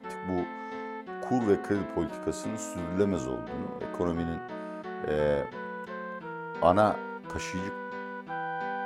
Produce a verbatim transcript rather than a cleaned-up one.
Bu kur ve kredi politikasının sürdürülemez olduğunu, ekonominin e, ana taşıyıcı